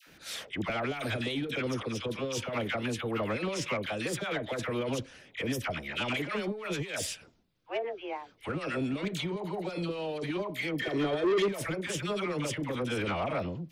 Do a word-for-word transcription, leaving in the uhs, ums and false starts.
Y para hablar de ello tenemos con nosotros a Mari Carmen Segura Moreno, su alcaldesa, a la cual saludamos en esta mañana. Mari Carmen, muy buenos días. Buenos días. Bueno, no, no me equivoco cuando digo que el carnaval de Vilafranca es uno de los más importantes de Navarra, ¿no?